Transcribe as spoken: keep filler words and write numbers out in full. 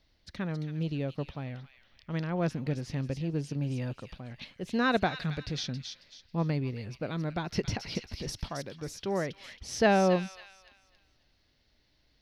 It's kind of a mediocre player. I mean, I wasn't good as him, but he was a mediocre player. It's not about competition. Well, maybe it is, but I'm about to tell you this part of the story. So